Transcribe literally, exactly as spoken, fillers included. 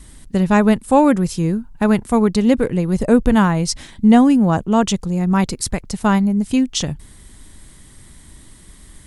That if I went forward with you, I went forward deliberately with open eyes, knowing what, logically, I might expect to find in the future.